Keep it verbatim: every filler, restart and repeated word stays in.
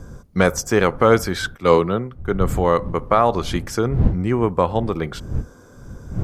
Met therapeutisch klonen kunnen voor bepaalde ziekten nieuwe behandelings